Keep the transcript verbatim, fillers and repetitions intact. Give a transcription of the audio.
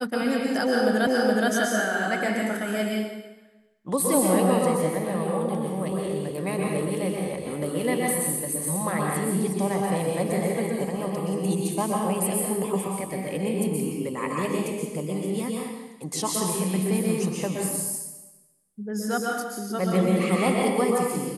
وكمان هي كانت أول مدرسة مدرسة فلك أن تتخيلي. بُصّي، هم رجعوا زي زمان يا رنا اللي هو إيه، المجاميع القليلة يعني قليلة بس بس هم عايزين جيل طالع فاهم، فأنتِ تقريبًا التمانية وتمانين دي أنتِ فاهمة كويس أوي كل حرف اتكتب، لإن أنتِ بال بالعقلية اللي أنتِ بتتكلمي فيها، أنتِ شخص بيحب الفهم مش الحفظ. بالضبط، بالضبط. فالامتحانات دلوقتي في